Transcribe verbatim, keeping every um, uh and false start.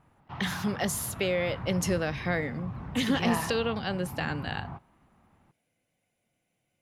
um, a spirit into the home. Yeah. I still don't understand that.